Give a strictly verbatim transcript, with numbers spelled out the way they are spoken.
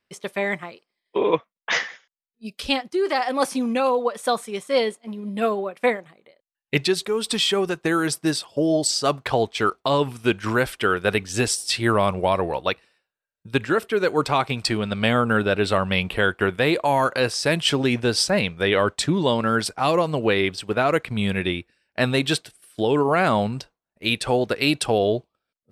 to Fahrenheit. Ooh. You can't do that unless you know what Celsius is and you know what Fahrenheit is. It just goes to show that there is this whole subculture of the drifter that exists here on Waterworld. Like, the drifter that we're talking to and the mariner that is our main character, they are essentially the same. They are two loners out on the waves without a community, and they just float around atoll to atoll,